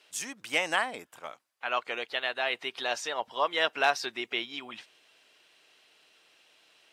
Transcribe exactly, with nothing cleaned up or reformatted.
du bien-être. Alors que le Canada a été classé en première place des pays où il